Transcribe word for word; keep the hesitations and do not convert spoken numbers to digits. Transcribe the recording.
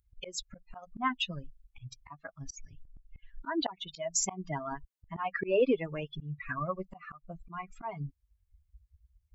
is propelled naturally and effortlessly. I'm Doctor Deb Sandella, and I created Awakening Power with the help of my friend,